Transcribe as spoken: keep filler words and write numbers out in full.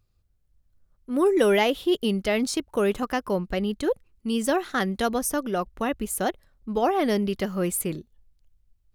মোৰ ল'ৰাই সি ইণ্টাৰ্ণশ্বিপ কৰি থকা কোম্পানীটোত নিজৰ শান্ত বছক লগ পোৱাৰ পিছত বৰ আনন্দিত হৈছিল।